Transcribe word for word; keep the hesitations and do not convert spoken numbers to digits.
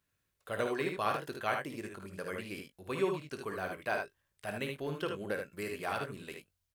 கடவுளே பார்த்து காட்டியிருக்கும் இந்த வழியை உபயோகித்துக் கொள்ளாவிட்டால் தன்னைப் போன்ற மூடன் வேறு யாரும் இல்லை.